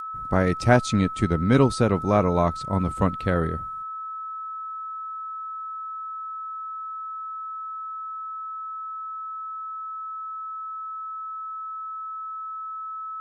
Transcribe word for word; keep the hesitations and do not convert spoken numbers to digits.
by attaching it to the middle set of ladder locks on the front carrier.